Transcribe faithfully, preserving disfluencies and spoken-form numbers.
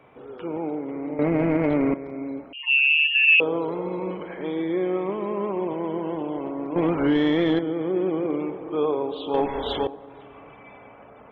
ذي البصر